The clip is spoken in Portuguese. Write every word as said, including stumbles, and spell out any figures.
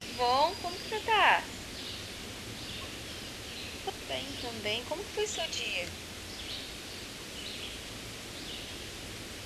Bom, como que você tá? Tô bem também. Como que foi seu dia?